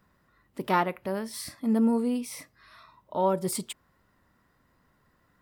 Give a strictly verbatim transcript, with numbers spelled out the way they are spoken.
the characters in the movies or the situation.